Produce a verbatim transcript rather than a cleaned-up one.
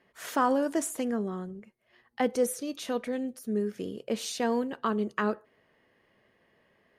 Follow the Sing-Along, a Disney children's movie, is shown on an out.